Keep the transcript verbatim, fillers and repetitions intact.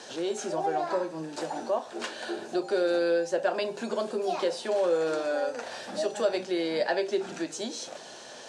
S'ils en veulent encore, ils vont nous le dire encore. Donc euh, ça permet une plus grande communication, euh, surtout avec les, avec les plus petits.